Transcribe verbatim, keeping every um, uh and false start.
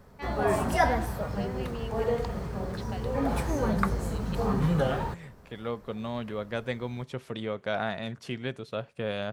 진짜 맛있어. 엄청 맛있어. Qué loco, no, yo acá tengo mucho frío acá en Chile, tú sabes que